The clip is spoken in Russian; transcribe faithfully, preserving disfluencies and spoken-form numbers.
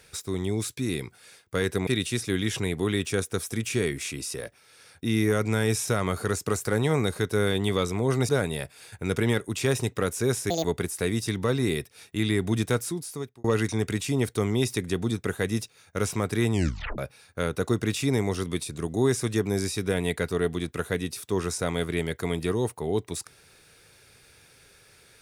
не успеем, поэтому перечислю лишь наиболее часто встречающиеся. И одна из самых распространенных – это невозможность здания. Например, участник процесса, его представитель болеет или будет отсутствовать по уважительной причине в том месте, где будет проходить рассмотрение. Такой причиной может быть другое судебное заседание, которое будет проходить в то же самое время: командировка, отпуск.